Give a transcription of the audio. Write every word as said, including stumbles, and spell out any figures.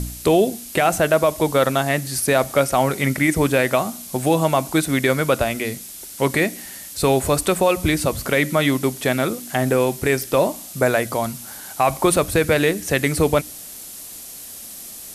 तो क्या सेटअप आपको करना है जिससे आपका साउंड इंक्रीज़ हो जाएगा वो हम आपको इस वीडियो में बताएंगे। Okay, so first of all please subscribe my YouTube channel and press the bell icon. आपको सबसे पहले सेटिंग्स ओपन